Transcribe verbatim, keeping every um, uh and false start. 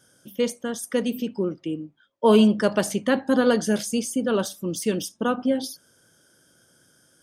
Manifestes que dificultin o incapacitat per a l'exercici de les funcions pròpies